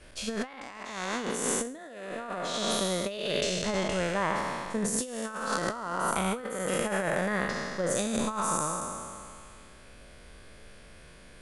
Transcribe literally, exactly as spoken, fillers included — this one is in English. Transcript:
to prevent actions familiar with all the daily predatory life from stealing off to the boss and woods under cover of the night was impossible.